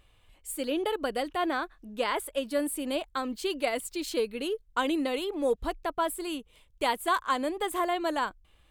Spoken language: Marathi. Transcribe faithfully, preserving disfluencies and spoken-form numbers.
सिलिंडर बदलताना गॅस एजन्सीने आमची गॅसची शेगडी आणि नळी मोफत तपासली त्याचा आनंद झालाय मला.